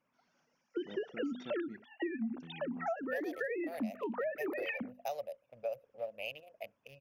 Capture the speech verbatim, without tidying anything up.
That first tap me. Ready to start it. Element from both Romanian and English.